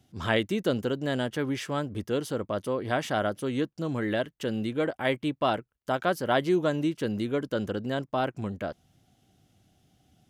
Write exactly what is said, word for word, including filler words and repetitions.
म्हायती तंत्रज्ञानाच्या विश्वांत भितर सरपाचो ह्या शाराचो यत्न म्हणल्यार चंदीगड आयटी पार्क, ताकाच राजीव गांधी चंदीगड तंत्रज्ञान पार्क म्हणटात.